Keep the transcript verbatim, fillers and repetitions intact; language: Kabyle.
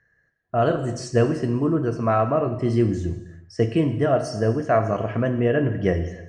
Ɣriɣ di tesdawit n Mulud At Mɛemmer n Tizi Wezzu, sakin ddiɣ ɣer tesdawit Ɛebderreḥman Mira n Bgayet.